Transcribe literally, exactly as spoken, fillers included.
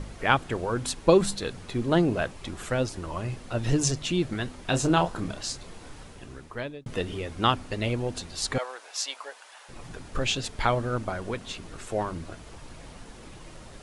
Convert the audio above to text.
afterwards boasted to Lenglet du Fresnoy of his achievement as an alchemist, and regretted that he had not been able to discover the secret of the precious powder by which he performed